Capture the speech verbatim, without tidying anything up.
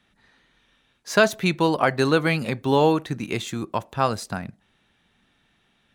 Such people are delivering a blow to the issue of Palestine.